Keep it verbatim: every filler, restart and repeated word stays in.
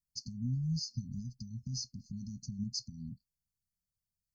Studios had left office before their term expired.